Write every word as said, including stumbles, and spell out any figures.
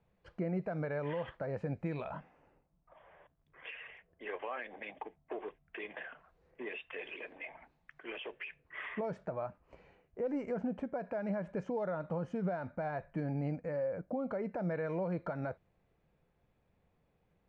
Tutkien Itämeren lohta ja sen tilaa. Jo vain, niin kuin puhuttiin viesteille, niin kyllä sopii. Loistavaa. Eli jos nyt hypätään ihan sitten suoraan tuohon syvään päätyyn, niin kuinka Itämeren lohikannat